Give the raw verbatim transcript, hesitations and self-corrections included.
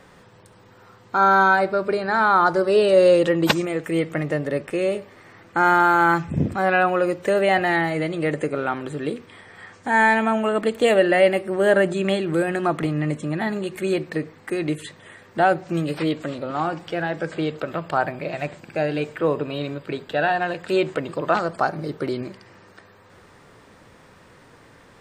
இப்போ எப்படின்னா அதுவே ரெண்டு ஜிமெயில் க்ரியேட் பண்ணி தந்திருக்கு. அதனால் உங்களுக்கு தேவையான இதை நீங்கள் எடுத்துக்கலாம்னு சொல்லி நம்ம உங்களுக்கு அப்படி தேவையில்லை. எனக்கு வேறு ஜிமெயில் வேணும் அப்படின்னு நினச்சிங்கன்னா நீங்கள் க்ரியேட்டருக்கு டிஃப் டாக் நீங்கள் க்ரியேட் பண்ணிக்கலாம். ஓகே, நான் இப்போ க்ரியேட் பண்ணுறேன் பாருங்கள். எனக்கு அதில் இருக்கிற ஒரு மெயிலுமே பிடிக்கல, அதனால் க்ரியேட் பண்ணிக்கொள்கிறேன். அதை பாருங்கள் இப்படின்னு.